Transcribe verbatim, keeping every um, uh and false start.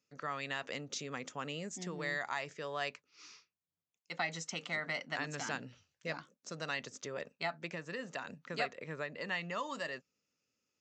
growing up into my twenties mm-hmm. to where I feel like if I just take care of it, then it's, it's done. done. Yep. Yeah. So then I just do it. Yep. Because it is done. Because yep. I, because I, and I know that it's